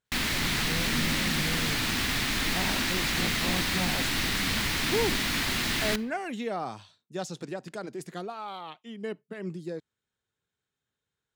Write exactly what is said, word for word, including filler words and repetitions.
Ενέργεια! Γεια σας παιδιά, τι κάνετε, είστε καλά? Είναι Πέμπτη.